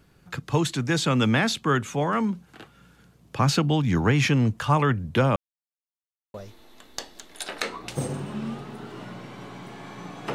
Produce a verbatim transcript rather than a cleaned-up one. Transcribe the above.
Posted this on the Massbird Forum. Possible Eurasian collared dove.